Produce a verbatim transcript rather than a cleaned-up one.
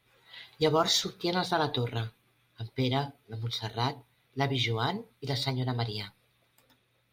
Llavors sortien els de la torre: en Pere, la Montserrat, l'avi Joan i la senyora Maria.